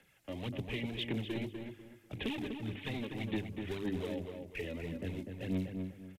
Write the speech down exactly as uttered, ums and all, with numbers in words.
um, what the payment's going to be. I'll tell you the, the thing that we did very well, Pam, and, and, and, and